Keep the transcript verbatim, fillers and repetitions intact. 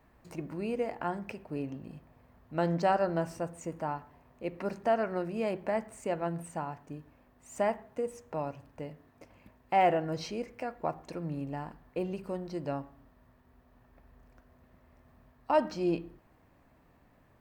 distribuire anche quelli. Mangiarono a sazietà e portarono via i pezzi avanzati, sette sporte. Erano circa quattromila e li congedò. Oggi